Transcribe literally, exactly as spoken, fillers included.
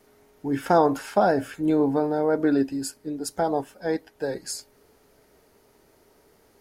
We found five new vulnerabilities in the span of eight days.